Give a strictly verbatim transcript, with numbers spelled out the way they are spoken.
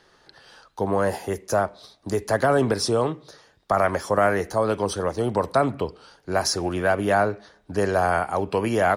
como es esta destacada inversión para mejorar el estado de conservación y, por tanto, la seguridad vial de la autovía